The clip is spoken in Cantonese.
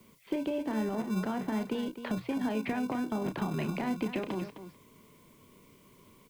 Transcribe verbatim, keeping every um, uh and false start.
司機大佬唔該快啲，頭先喺將軍澳唐明街跌咗部